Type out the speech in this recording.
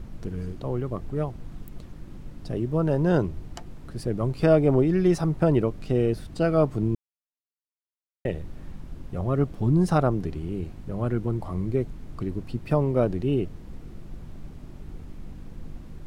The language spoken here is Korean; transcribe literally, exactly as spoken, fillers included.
것들을 떠올려 봤고요. 자, 이번에는 글쎄 명쾌하게 뭐 일, 이, 삼 편 이렇게 숫자가 붙는 영화를 본 사람들이, 영화를 본 관객 그리고 비평가들이